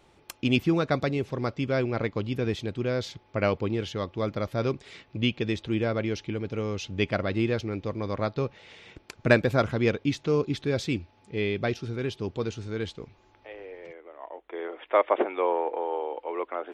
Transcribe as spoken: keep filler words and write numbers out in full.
iniciou unha campaña informativa e unha recollida de sinaturas para opoñerse ao actual trazado. Di que destruirá varios kilómetros de carballeiras no entorno do Rato. Para empezar, Javier, isto isto é así? Eh, vai suceder isto ou pode suceder isto? Eh, bueno, o que está facendo o, o Bloque Nacionalista